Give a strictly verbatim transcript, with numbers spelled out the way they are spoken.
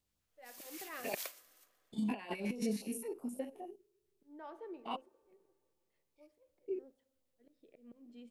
Pra comprar. Comprar, né? A gente precisa, com certeza. Nossa, amiga, com certeza. Com certeza. Nossa, olha aqui, é imundíssimo.